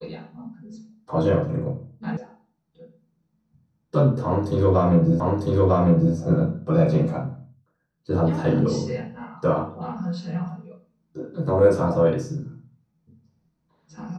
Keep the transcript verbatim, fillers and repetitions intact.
羊吗？还是什么？好像有听过。哪家？对。但好像听说拉面就是，好像听说拉面就是真的不太健康，就是它太油了。咸啊。对啊。对啊，很咸又很油。对，然后那个叉烧也是。叉烧